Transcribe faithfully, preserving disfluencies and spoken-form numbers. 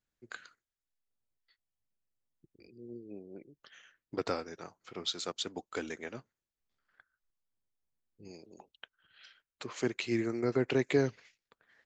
हम्म, बता देना फिर उस हिसाब से बुक कर लेंगे ना। हम्म, तो फिर खीर गंगा का ट्रैक है,